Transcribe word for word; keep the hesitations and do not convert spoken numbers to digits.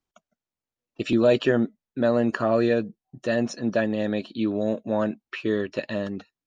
If you like your melancholia dense and dynamic, you won't want Pure to end.